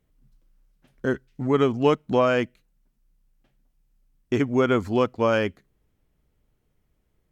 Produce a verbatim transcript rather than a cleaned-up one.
it would have looked like, it would have looked like